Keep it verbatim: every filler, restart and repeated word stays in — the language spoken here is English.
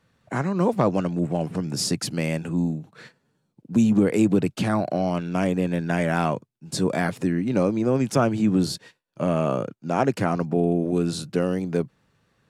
I don't know if I want to move on from the six man who we were able to count on night in and night out until after, you know, I mean, the only time he was uh, not accountable was during the